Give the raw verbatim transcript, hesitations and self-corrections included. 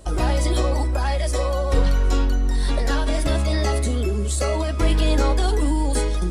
A rising hope, bright as gold.